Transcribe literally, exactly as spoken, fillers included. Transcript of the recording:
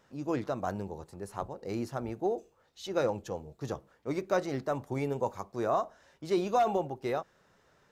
이거 일단 맞는 것 같은데 사 번 에이 삼이고 C가 영 점 오. 그죠? 여기까지 일단 보이는 것 같고요. 이제 이거 한번 볼게요.